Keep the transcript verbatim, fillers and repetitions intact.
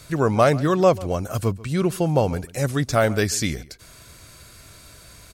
You remind your loved one of a beautiful moment every time they see it.